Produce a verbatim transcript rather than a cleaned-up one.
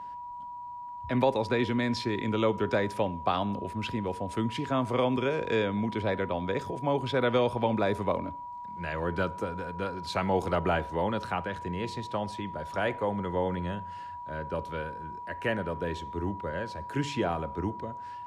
En wat als deze mensen in de loop der tijd van baan of misschien wel van functie gaan veranderen? Uh, moeten zij er dan weg of mogen zij daar wel gewoon blijven wonen? Nee hoor, dat, dat, dat, zij mogen daar blijven wonen. Het gaat echt in eerste instantie bij vrijkomende woningen... Uh, dat we erkennen dat deze beroepen, hè, zijn cruciale beroepen...